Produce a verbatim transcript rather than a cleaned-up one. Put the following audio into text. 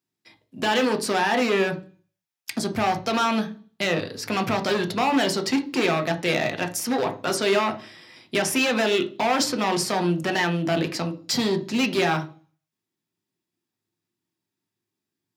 Däremot så är det ju, alltså pratar man, eh, ska man prata utmanare så tycker jag att det är rätt svårt. Alltså jag, jag ser väl Arsenal som den enda liksom tydliga